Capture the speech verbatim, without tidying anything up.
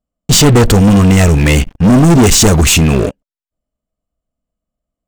Ciendetwo muno ni arume muno iria cia gucinwo.